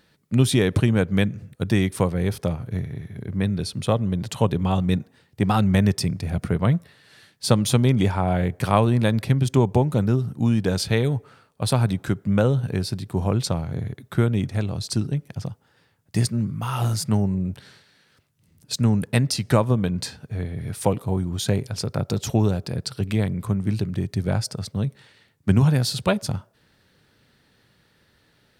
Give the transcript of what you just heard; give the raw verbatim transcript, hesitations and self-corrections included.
Nu siger jeg primært mænd, og det er ikke for at være efter øh, mændene som sådan, men jeg tror, det er meget mænd. Det er meget en mandeting, det her prepper, ikke? Som, som egentlig har gravet en eller anden kæmpe stor bunker ned ude i deres have, og så har de købt mad, øh, så de kunne holde sig øh, kørende i et halvt års tid, ikke? Altså, det er sådan meget sådan nogle, sådan nogle anti-government øh, folk over i U S A, altså der, der troede, at, at regeringen kun ville dem det, det værste og sådan noget, ikke? Men nu har det altså spredt sig.